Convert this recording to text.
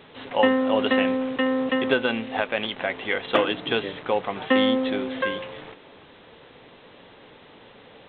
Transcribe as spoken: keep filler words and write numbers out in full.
all, all the same. It doesn't have any effect here, so it's just okay. Go from C to C.